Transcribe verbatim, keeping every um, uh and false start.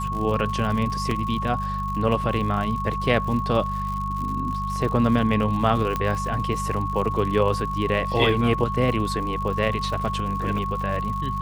suo ragionamento, stile di vita, non lo farei mai, perché appunto secondo me almeno un mago dovrebbe anche essere un po' orgoglioso e dire sì, ho esatto. i miei poteri, uso i miei poteri, ce la faccio con, con i miei poteri. Mm.